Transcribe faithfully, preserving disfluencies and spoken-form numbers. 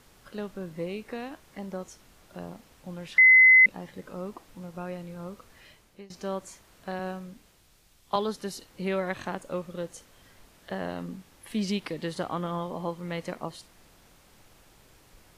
afgelopen weken, en dat uh, onderschrijf ik eigenlijk ook, onderbouw jij nu ook, is dat um, alles dus heel erg gaat over het um, fysieke, dus de anderhalve meter afstand